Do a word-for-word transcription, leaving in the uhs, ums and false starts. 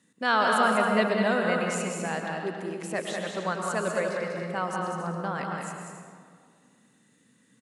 Now, as I have never known any Sinbad, with the exception of the one celebrated in the Thousand and One Nights,